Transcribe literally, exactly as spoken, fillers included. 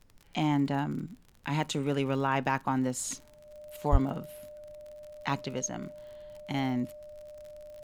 And um, I had to really rely back on this form of activism. And